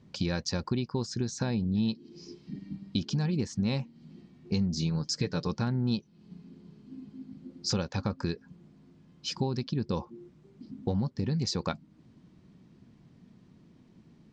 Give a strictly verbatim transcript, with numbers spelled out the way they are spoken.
機や着陸をする際に、いきなりですね、エンジンをつけた途端に、空高く飛行できると思ってるんでしょうか。